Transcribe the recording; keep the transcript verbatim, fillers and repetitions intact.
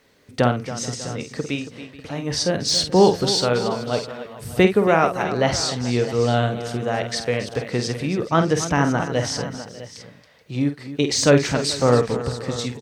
done consistently. It could be playing a certain sport for so long. Like, figure out that lesson you've learned through that experience, because if you understand that lesson, you it's so transferable because you've